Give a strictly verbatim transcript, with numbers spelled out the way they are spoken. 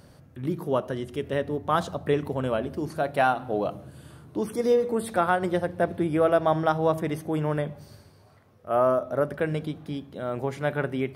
Leak हुआ था जिसके तहत वो पाँच अप्रैल को होने वाली थी, उसका क्या होगा। तो उसके लिए कुछ कहा नहीं जा सकता। तो ये वाला मामला हुआ, फिर इसको इन्होंने रद्द करने की, की घोषणा कर दी है।